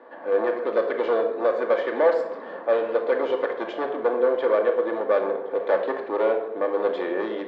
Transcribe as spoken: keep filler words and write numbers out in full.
Nie tylko dlatego, że nazywa się most, ale dlatego, że faktycznie tu będą działania podejmowane takie, które mamy nadzieję i